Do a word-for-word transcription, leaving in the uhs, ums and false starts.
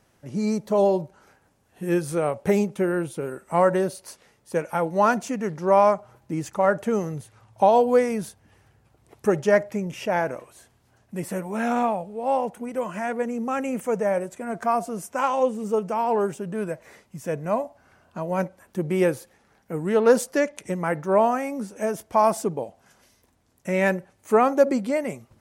He told his uh, painters or artists, he said, I want you to draw these cartoons always projecting shadows. They said, well, Walt, we don't have any money for that. It's going to cost us thousands of dollars to do that. He said, no, I want to be as realistic in my drawings as possible. And from the beginning,